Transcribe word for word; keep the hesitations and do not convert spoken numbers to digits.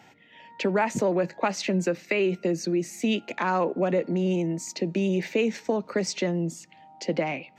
to wrestle with questions of faith as we seek out what it means to be faithful Christians today.